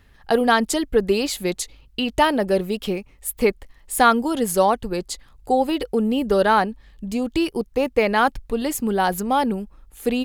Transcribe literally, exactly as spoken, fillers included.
ਅਰੁਣਾਚਲ ਪ੍ਰਦੇਸ਼ ਵਿੱਚ ਈਟਾਨਗਰ ਵਿਖੇ ਸਥਿਤ ਸਾਂਗੋ ਰਿਜ਼ੌਰਟ ਵਿੱਚ ਕੋਵਿਡ ਉੱਨੀ ਦੌਰਾਨ ਡਿਊਟੀ ਉੱਤੇ ਤਾਇਨਾਤ ਪੁਲਿਸ ਮੁਲਾਜ਼ਮਾਂ ਨੂੰ ਫ੍ਰੀ